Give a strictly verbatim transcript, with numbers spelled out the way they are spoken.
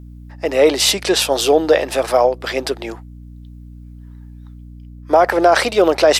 en de hele cyclus van zonde en verval begint opnieuw. Maken we na Gideon een klein